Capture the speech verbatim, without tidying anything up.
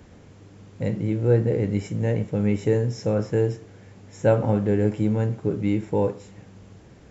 and even the additional information sources some of the document could be forged